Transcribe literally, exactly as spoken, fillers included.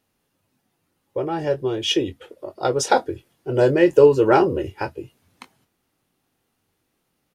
When I had my sheep, I was happy, and I made those around me happy.